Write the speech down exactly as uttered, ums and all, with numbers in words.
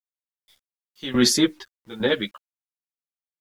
He received the Navy Cross.